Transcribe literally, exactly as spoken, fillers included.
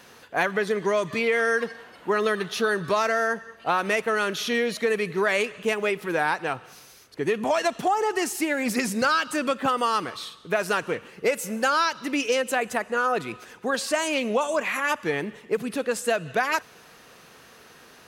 Everybody's gonna grow a beard. We're gonna learn to churn butter, uh, make our own shoes. Gonna be great. Can't wait for that. No, it's good. Boy, the point of this series is not to become Amish. If that's not clear. It's not to be anti-technology. We're saying what would happen if we took a step back